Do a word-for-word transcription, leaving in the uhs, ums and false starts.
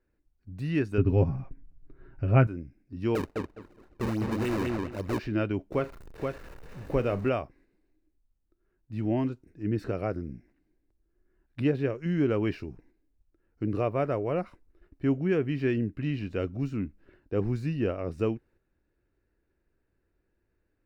Dies de droit. Raden, yo, a bochinado quat, quat, quad bla. Diwandet e meska raden. Giager u la wecho. Un dravad a walach, pe o gouia vije implij da gouzoul, da houzia ar zaout.